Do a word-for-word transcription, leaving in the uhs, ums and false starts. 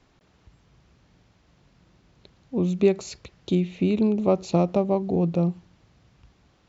узбекский фильм двадцатого года